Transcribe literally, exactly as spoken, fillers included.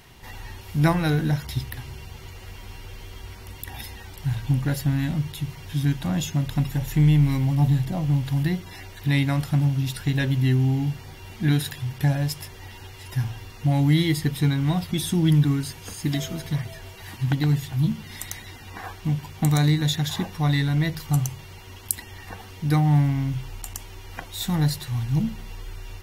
dans l'article. Donc là ça met un petit peu plus de temps et je suis en train de faire fumer mon, mon ordinateur, vous l'entendez, parce que là il est en train d'enregistrer la vidéo, le screencast, et cetera. Bon oui, exceptionnellement je suis sous Windows, c'est des choses qui arrivent. La vidéo est finie, donc on va aller la chercher pour aller la mettre dans sur l'Astorio.